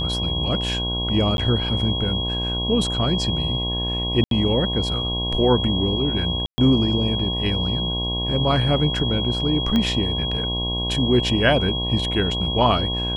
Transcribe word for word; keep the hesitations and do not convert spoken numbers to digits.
expressly much, beyond her having been most kind to me in New York as a poor, bewildered, and newly landed alien, and my having tremendously appreciated it. To which he added, he scarce knew why,